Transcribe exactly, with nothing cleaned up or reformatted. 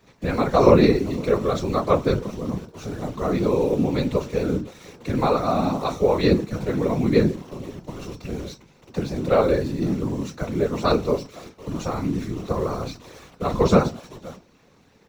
en el marcador y, y creo que la segunda parte, pues bueno, pues ha habido momentos que el, que el Málaga ha jugado bien, que ha triangulado muy bien, porque esos tres, tres centrales y los carrileros altos pues nos han dificultado las, las cosas.